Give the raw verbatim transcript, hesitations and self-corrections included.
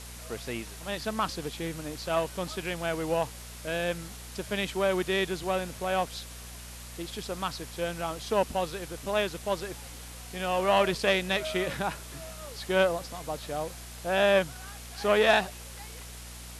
for a season. I mean, it's a massive achievement in itself, considering where we were. Um, to finish where we did as well in the playoffs, it's just a massive turnaround. It's so positive. The players are positive. You know, we're already saying next year. Skirt, that's not a bad shout. Um, so yeah,